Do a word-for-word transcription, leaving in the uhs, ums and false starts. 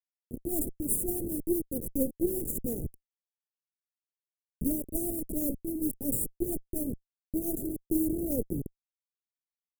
Спасение видит все вечно. Для Дарвина одним из аспектов Божьей природы.